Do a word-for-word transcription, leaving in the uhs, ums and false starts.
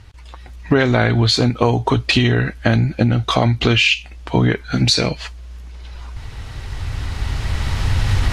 Raleigh was an old courtier and an accomplished poet himself.